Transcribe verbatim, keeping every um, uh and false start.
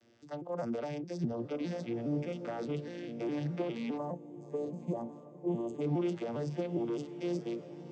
Están cobrando a la gente sin autorización en muchos casos. El turismo, unos seguros que llaman seguros,